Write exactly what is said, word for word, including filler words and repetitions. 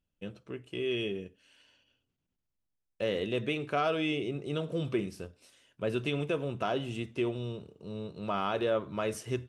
porque é, ele é bem caro e, e- e não compensa. Mas eu tenho muita vontade de ter um- um- uma área mais